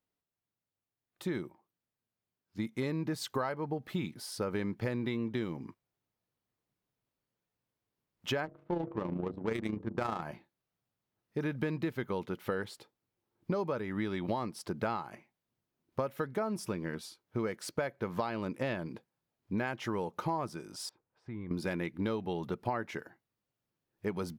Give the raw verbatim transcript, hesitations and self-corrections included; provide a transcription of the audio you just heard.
two. The indescribable peace of impending doom. Jack Fulcrum was waiting to die. It had been difficult at first. Nobody really wants to die. But for gunslingers who expect a violent end, natural causes seems an ignoble departure. It was